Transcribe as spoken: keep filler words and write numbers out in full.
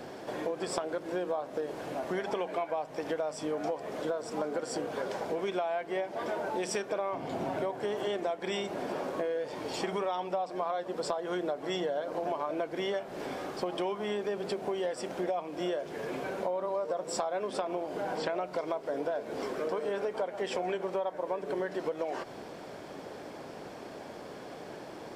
ਉਹਦੀ ਸੰਗਤ ਦੇ ਵਾਸਤੇ ਪੀੜਤ ਲੋਕਾਂ ਵਾਸਤੇ ਜਿਹੜਾ ਸੀ ਉਹ ਮੁਫਤ ਜਿਹੜਾ ਲੰਗਰ ਸੀ ਉਹ ਵੀ ਲਾਇਆ ਗਿਆ। ਇਸੇ ਤਰ੍ਹਾਂ ਕਿਉਂਕਿ ਇਹ ਨਗਰੀ ਸ਼੍ਰੀ ਗੁਰੂ ਰਾਮਦਾਸ ਮਹਾਰਾਜ ਦੀ ਵਸਾਈ ਹੋਈ ਨਗਰੀ ਹੈ, ਉਹ ਮਹਾਨ ਨਗਰੀ ਹੈ। ਸੋ ਜੋ ਵੀ ਇਹਦੇ ਵਿੱਚ ਕੋਈ ਐਸੀ ਪੀੜਾ ਹੁੰਦੀ ਹੈ ਔਰ ਉਹਦਾ ਦਰਦ ਸਾਰਿਆਂ ਨੂੰ ਸਾਨੂੰ ਸਹਿਣਾ ਕਰਨਾ ਪੈਂਦਾ ਹੈ। ਸੋ ਇਸ ਦੇ ਕਰਕੇ ਸ਼੍ਰੋਮਣੀ ਗੁਰਦੁਆਰਾ ਪ੍ਰਬੰਧਕ ਕਮੇਟੀ ਵੱਲੋਂ